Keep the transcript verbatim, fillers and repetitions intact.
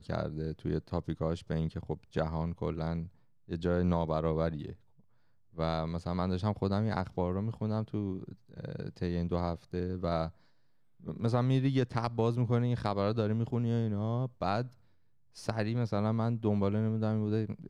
کرده توی تاپیکاش به اینکه خب جهان کلا یه جای نابرابریه و مثلا من داشتم خودم این اخبار رو میخوندم تو طی این دو هفته و مثلا میری یه تب باز میکنی این خبرها داری میخونی و اینا، بعد سریع مثلا من دنباله نمیدونم این بوده